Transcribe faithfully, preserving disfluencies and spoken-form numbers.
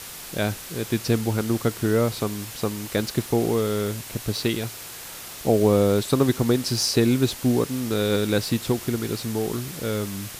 ja, det tempo, han nu kan køre, som, som ganske få øh, kan passere. Og øh, så når vi kommer ind til selve spurten, øh, lad os sige to kilometer til mål, øh,